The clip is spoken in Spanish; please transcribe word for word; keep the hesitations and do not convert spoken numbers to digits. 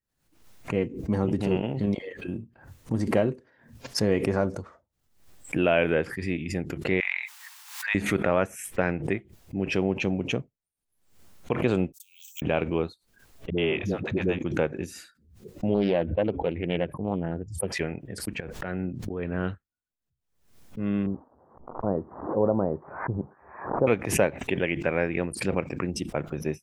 que mejor dicho, Ujú. el nivel musical se ve que es alto. La verdad es que sí, y siento que se disfruta bastante, mucho, mucho, mucho, porque son largos, eh, se nota que la dificultad es muy alta, lo cual genera como una satisfacción escuchar tan buena mm, maes- obra maestra. Claro que, sa- que la guitarra, digamos, que es la parte principal pues, de,